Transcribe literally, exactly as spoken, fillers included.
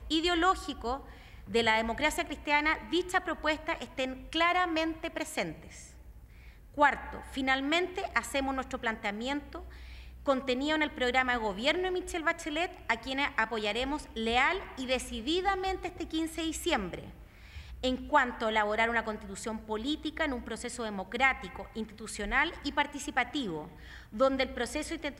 ideológicos de la democracia cristiana, dichas propuestas estén claramente presentes. Cuarto, finalmente hacemos nuestro planteamiento contenido en el programa de gobierno de Michelle Bachelet, a quienes apoyaremos leal y decididamente este quince de diciembre, en cuanto a elaborar una constitución política en un proceso democrático, institucional y participativo, donde el proceso